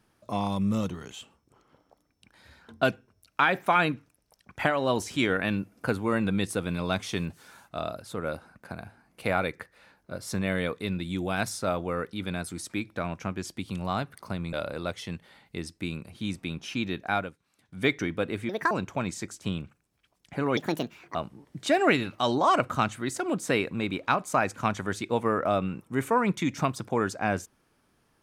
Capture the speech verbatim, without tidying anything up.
are murderers. Uh, I find parallels here, and because we're in the midst of an election uh, sort of kind of chaotic uh, scenario in the U S, uh, where even as we speak, Donald Trump is speaking live, claiming the uh, election is being, he's being cheated out of victory. But if you recall in twenty sixteen, Hillary Clinton um, generated a lot of controversy, some would say maybe outsized controversy, over um, referring to Trump supporters as